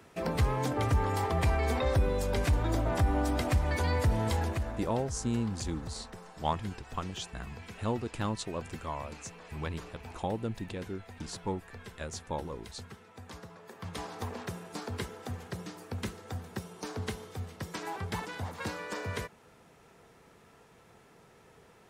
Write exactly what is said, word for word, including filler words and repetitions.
The all-seeing Zeus, wanting to punish them, held a council of the gods, and when he had called them together, he spoke as follows.